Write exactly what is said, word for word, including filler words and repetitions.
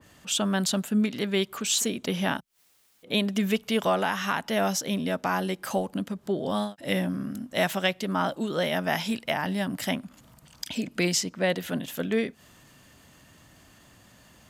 Så man som familie vil ikke kunne se det her. En af de vigtige roller, jeg har, det er også egentlig at bare lægge kortene på bordet. Øhm, jeg får rigtig meget ud af at være helt ærlig omkring helt basic, hvad er det for et forløb.